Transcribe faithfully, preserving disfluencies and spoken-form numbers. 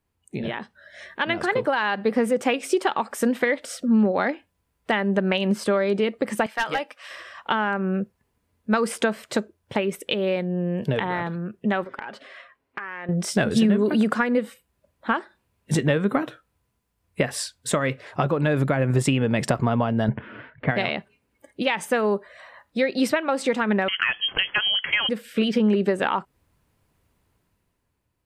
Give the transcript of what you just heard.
Yeah, yeah. and, and I'm kind of cool. glad because it takes you to Oxenfurt more than the main story did, because I felt yeah. like um, most stuff took place in Novigrad, um, Novigrad. and no, you Novigrad? you kind of huh? Is it Novigrad? Yes. Sorry, I got Novigrad and Vizima mixed up in my mind. Then carry yeah, on. Yeah. yeah. So you you spend most of your time in Novigrad. To fleetingly visit Oxenfurt.